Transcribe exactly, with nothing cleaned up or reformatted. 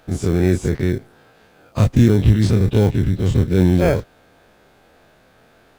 che attirano il turista da Tokyo piuttosto che da New York.